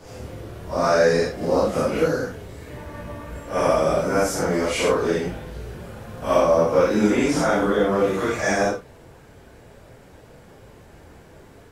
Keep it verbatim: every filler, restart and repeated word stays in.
I Love Thunder. Uh, and that's coming up shortly. Uh, but in the meantime, we're going to run a quick ad.